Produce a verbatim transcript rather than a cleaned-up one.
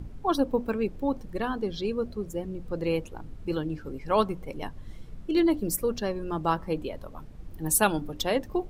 Možda po prvi put grade život u zemlji podrijetla, bilo njihovih roditelja ili u nekim slučajevima baka i djedova. Na samom početku